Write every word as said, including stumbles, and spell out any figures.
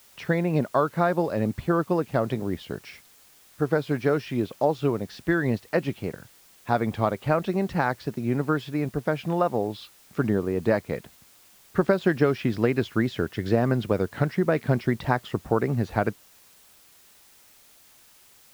training in archival and empirical accounting research. Professor Joshi is also an experienced educator, having taught accounting and tax at the university and professional levels for nearly a decade. Professor Joshi's latest research examines whether country-by-country tax reporting has had a